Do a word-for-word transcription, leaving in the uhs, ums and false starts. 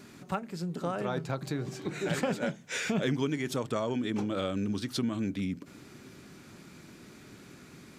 Punk sind drei. Drei Takte. Im Grunde geht es auch darum, eben äh, eine Musik zu machen, die